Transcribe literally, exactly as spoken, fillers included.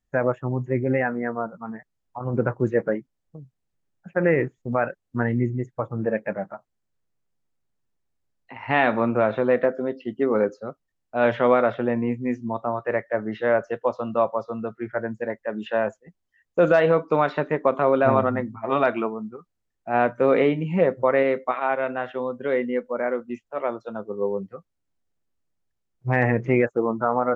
আবার সমুদ্রে গেলে আমি আমার মানে আনন্দটা খুঁজে পাই। আসলে সবার মানে নিজ নিজ পছন্দের একটা ব্যাপার। হ্যাঁ বন্ধু, আসলে এটা তুমি ঠিকই বলেছো। আহ, সবার আসলে নিজ নিজ মতামতের একটা বিষয় আছে, পছন্দ অপছন্দ প্রিফারেন্সের একটা বিষয় আছে। তো যাই হোক, তোমার সাথে কথা বলে হ্যাঁ আমার হ্যাঁ। অনেক ভালো লাগলো বন্ধু। আহ তো এই নিয়ে পরে, পাহাড় না সমুদ্র, এই নিয়ে পরে আরো বিস্তর আলোচনা করবো বন্ধু। হ্যাঁ হ্যাঁ ঠিক আছে বন্ধু, আমার